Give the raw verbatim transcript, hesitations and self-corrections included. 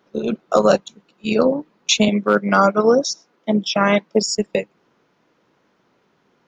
include electric eel, chambered nautilus, and giant Pacific.